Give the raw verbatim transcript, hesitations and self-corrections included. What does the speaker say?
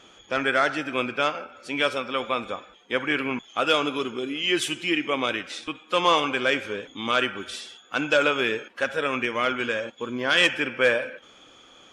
தன்னுடைய ராஜ்யத்துக்கு வந்துட்டான், சிங்காசனத்துல உட்காந்துட்டான். எப்படி இருக்கும்? அது அவனுக்கு ஒரு பெரிய சுத்திகரிப்பா மாறிடுச்சு. சுத்தமா அவனுடைய லைஃப் மாறி போச்சு. அந்த அளவு கர்த்தர் அவனுடைய வாழ்வில ஒரு நியாய தீர்ப்பை